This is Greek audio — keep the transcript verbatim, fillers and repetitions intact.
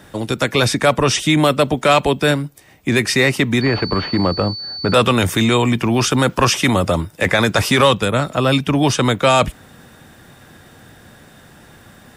Ούτε τα κλασικά προσχήματα που κάποτε η δεξιά έχει εμπειρία σε προσχήματα. Μετά τον εμφύλιο λειτουργούσε με προσχήματα. Έκανε τα χειρότερα, αλλά λειτουργούσε με κάποιο.